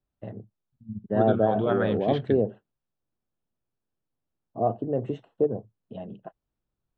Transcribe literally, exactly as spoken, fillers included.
يعني المفروض ده ده الموضوع ما يمشيش كده. وانفير. اه اكيد ما يمشيش كده يعني.